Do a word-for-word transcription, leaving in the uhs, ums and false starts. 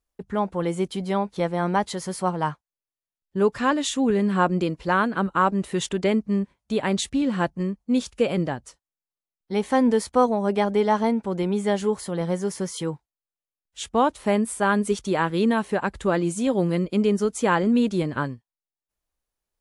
Plan pour les étudiants qui avaient un match ce soir-là. Lokale Schulen haben den Plan am Abend für Studenten, die ein Spiel hatten, nicht geändert. Les fans de sport ont regardé l'arène pour des mises à jour sur les réseaux sociaux. Sportfans sahen sich die Arena für Aktualisierungen in den sozialen Medien an.